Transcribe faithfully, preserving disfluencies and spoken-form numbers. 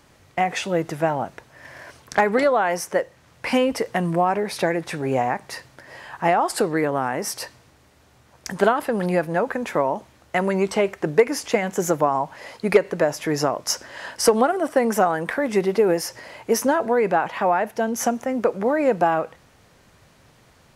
actually develop. I realized that paint and water started to react. I also realized that often when you have no control and when you take the biggest chances of all, you get the best results. So one of the things I'll encourage you to do is, is not worry about how I've done something, but worry about